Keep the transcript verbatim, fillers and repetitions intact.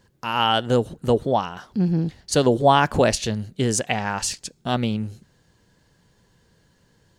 uh, the the why. Mm-hmm. So the why question is asked. I mean,